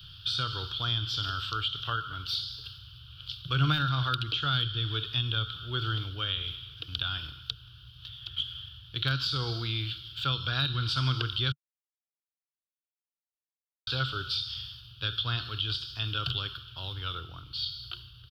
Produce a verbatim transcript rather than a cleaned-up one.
several plants in our first apartments, but no matter how hard we tried, they would end up withering away and dying. It got so we felt bad when someone would gift efforts, that plant would just end up like all the other ones.